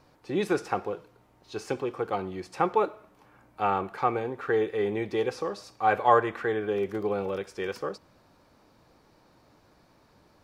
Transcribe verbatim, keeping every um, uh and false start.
To use this template, just simply click on Use Template, um, come in, create a new data source. I've already created a Google Analytics data source.